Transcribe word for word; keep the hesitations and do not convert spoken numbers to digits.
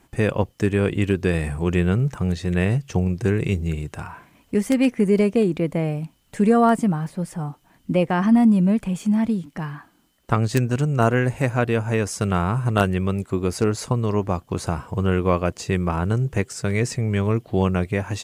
앞에 엎드려 이르되 우리는 당신의 종들이니이다. 요셉이 그들에게 이르되 두려워하지 마소서. 내가 하나님을 대신하리이까. 당신들은 나를 해하려 하였으나 하나님은 그것을 손으로 바꾸사 오늘과 같이 많은 백성의 생명을 구원하게 하시